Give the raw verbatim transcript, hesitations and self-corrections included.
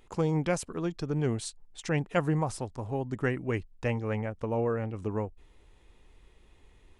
Clinging desperately to the noose, strained every muscle to hold the great weight dangling at the lower end of the rope.